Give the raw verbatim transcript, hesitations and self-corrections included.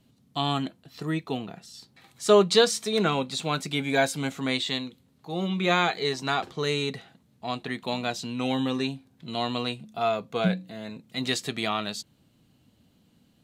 on three congas. So just, you know, just wanted to give you guys some information. Cumbia is not played on three congas normally, normally, uh, but, and, and just to be honest,